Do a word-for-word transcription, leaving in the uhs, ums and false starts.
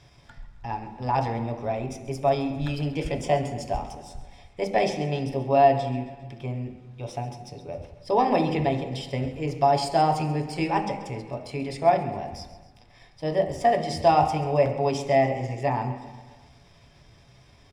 um, laddering your grades is by using different sentence starters. This basically means the word you begin your sentences with. So one way you can make it interesting is by starting with two adjectives, but two describing words. So that instead of just starting with "boy stared at his exam,"